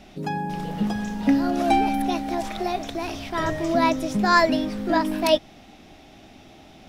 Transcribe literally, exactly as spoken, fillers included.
Come on, let's get our clothes, let's travel where the starlings must take.